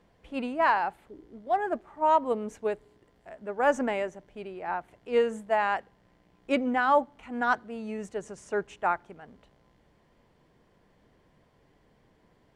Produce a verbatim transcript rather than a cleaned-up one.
P D F, one of the problems with the resume as a P D F is that it now cannot be used as a search document.